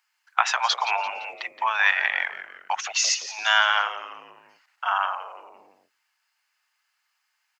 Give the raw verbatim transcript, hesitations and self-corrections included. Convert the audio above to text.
hacemos como un tipo de oficina uh,